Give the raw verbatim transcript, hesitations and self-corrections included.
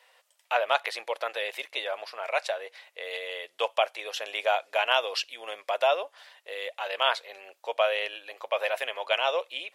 Además, que es importante decir que llevamos una racha de eh, dos partidos en Liga ganados y uno empatado. Eh, además, en Copa del, en Copa Federación hemos ganado y